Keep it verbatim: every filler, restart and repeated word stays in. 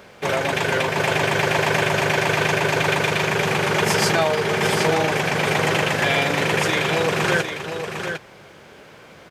That one through. It's the snow, it's full, and you can see a little clear.